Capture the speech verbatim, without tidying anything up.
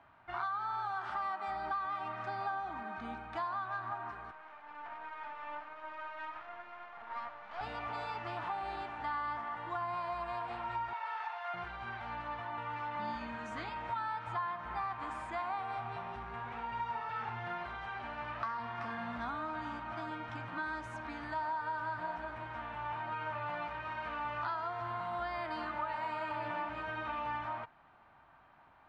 Oh, heavy like a loaded gun. Make me behave that way, using words I'd never say. I can only think it must be love. Oh, anyway.